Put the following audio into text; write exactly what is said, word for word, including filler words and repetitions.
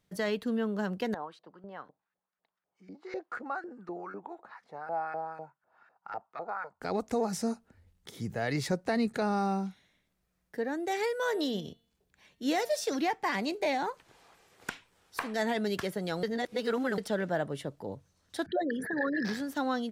여자아이 두 명과 함께 나오시더군요. 이제 그만 놀고 가자. 아빠가 아까부터 와서 기다리셨다니까. 그런데 할머니, 이 아저씨 우리 아빠 아닌데요? 순간 할머니께서는 영내기로 물론 저를 바라보셨고 저 또한 이 상황이 무슨 상황인지